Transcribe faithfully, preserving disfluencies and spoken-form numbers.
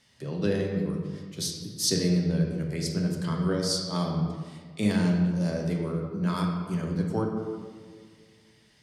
building or just sitting in the you know, basement of Congress. Um, and uh, they were not, you know, the court